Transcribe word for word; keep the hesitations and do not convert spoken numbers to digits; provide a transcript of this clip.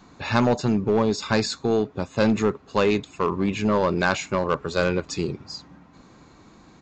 Hamilton Boys High School, Petherick played for regional and national representative teams.